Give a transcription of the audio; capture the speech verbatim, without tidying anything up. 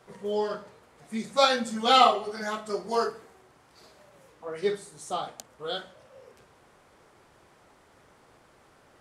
Before, if he finds you out, we're going to have to work our hips to the side, correct?